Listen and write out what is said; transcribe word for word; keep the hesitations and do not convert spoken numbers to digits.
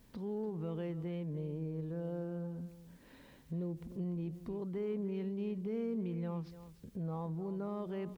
trouverai des mille, nous, ni pour des mille, ni des millions, non, vous n'aurez